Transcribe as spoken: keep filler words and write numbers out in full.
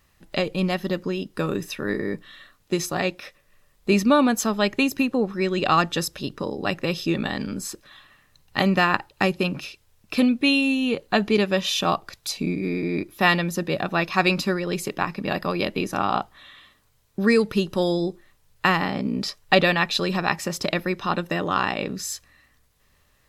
inevitably go through this, like, these moments of, like, these people really are just people, like, they're humans. And that, I think, can be a bit of a shock to fandoms, a bit of, like, having to really sit back and be like, oh, yeah, these are real people and I don't actually have access to every part of their lives.